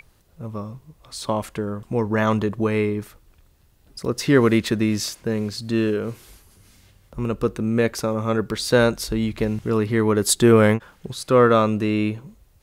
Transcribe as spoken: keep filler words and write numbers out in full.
of a, a softer, more rounded wave. So let's hear what each of these things do. I'm going to put the mix on one hundred percent so you can really hear what it's doing. We'll start on the